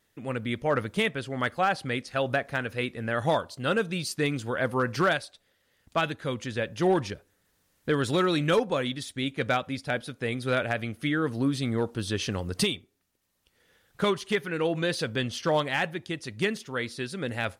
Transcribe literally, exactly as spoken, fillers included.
didn't want to be a part of a campus where my classmates held that kind of hate in their hearts. None of these things were ever addressed by the coaches at Georgia. There was literally nobody to speak about these types of things without having fear of losing your position on the team. Coach Kiffin and Ole Miss have been strong advocates against racism and have